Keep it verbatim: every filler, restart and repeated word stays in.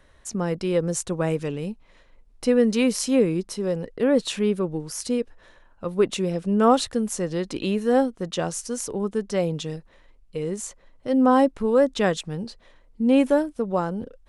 my dear Mister Waverley, to induce you to an irretrievable step of which you have not considered either the justice or the danger, is, in my poor judgment, neither the one